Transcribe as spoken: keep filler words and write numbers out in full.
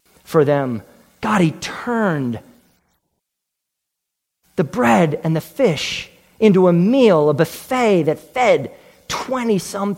for them. God, he turned the bread and the fish into a meal, a buffet that fed twenty-some